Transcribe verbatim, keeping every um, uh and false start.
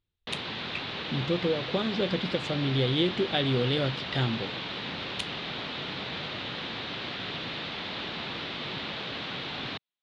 Mtoto wa kwanza katika familia yetu aliolewa kitambo.